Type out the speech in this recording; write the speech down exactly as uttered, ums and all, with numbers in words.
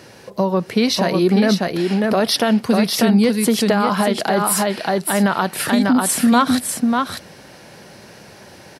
europäischer, europäischer Ebene. Ebene. Deutschland positioniert, Deutschland positioniert sich da halt als, halt als eine Art Friedensmacht. Eine Art Friedensmacht.